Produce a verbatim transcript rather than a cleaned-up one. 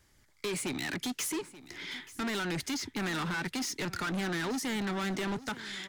Esimerkiksi. No, meillä on Yhtis ja meillä on Härkis, jotka on hienoja uusia innovointia, mutta